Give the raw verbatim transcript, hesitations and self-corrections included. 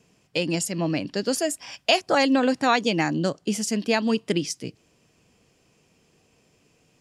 en ese momento. Entonces, esto a él no lo estaba llenando y se sentía muy triste.